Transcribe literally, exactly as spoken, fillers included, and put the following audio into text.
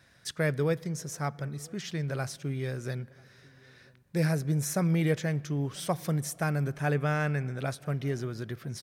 describe the way things has happened, especially in the last two years. And there has been some media trying to soften its stand on the Taliban, and in the last twenty years, it was a different